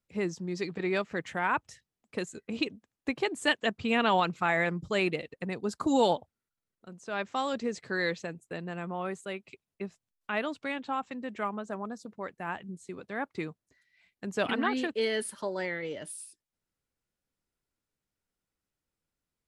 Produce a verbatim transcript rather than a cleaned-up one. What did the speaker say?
his music video for Trapped, because he the kid set the piano on fire and played it, and it was cool. And so I followed his career since then, and I'm always like, if idols branch off into dramas, I want to support that and see what they're up to. And so Henry I'm not sure is hilarious.